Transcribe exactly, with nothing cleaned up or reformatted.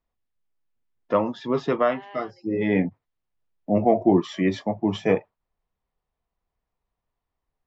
Então, se você vai Ah, legal. fazer um concurso e esse concurso é